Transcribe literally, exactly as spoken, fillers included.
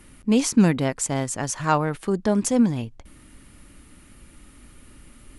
Miss Murdoch says as how her food don't simulate.